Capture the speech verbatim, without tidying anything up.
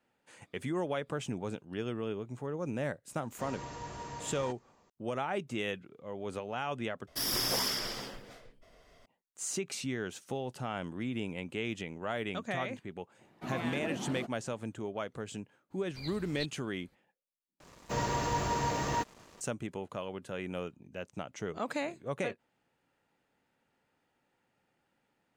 If you were a white person who wasn't really, really looking for it, it wasn't there. It's not in front of you. So what I did or was allowed the opportunity, six years full-time reading, engaging, writing, okay. talking to people, have yeah. managed to make myself into a white person who has rudimentary... Some people of color would tell you, no, that's not true. Okay. Okay. But-